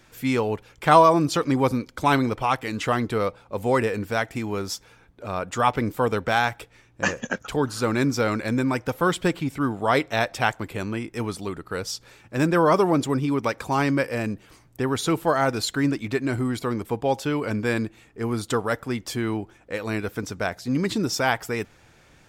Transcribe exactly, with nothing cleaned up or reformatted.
field. Kyle Allen certainly wasn't climbing the pocket and trying to uh, avoid it. In fact, he was uh, dropping further back uh, towards his own end zone. And then like the first pick he threw right at Takk McKinley, it was ludicrous. And then there were other ones when he would like climb it and they were so far out of the screen that you didn't know who he was throwing the football to. And then it was directly to Atlanta defensive backs. And you mentioned the sacks. They had